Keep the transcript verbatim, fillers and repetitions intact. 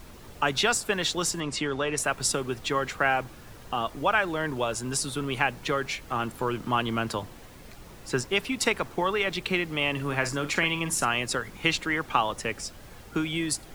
I just finished listening to your latest episode with George Hrab. Uh, what I learned was, and this was when we had George on for Monumental, says if you take a poorly educated man who has no training in science or history or politics, who used